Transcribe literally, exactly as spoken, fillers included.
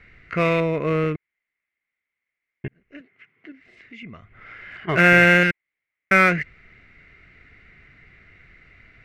ko... E, zima. Okay. E,